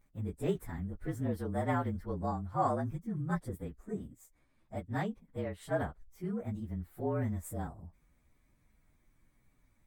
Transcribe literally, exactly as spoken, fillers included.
In the daytime, the prisoners are led out into a long hall and can do much as they please. At night, they are shut up, two and even four in a cell.